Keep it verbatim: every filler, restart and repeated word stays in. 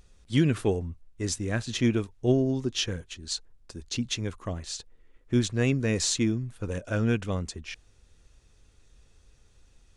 Uniform is the attitude of all the churches to the teaching of Christ, whose name they assume for their own advantage.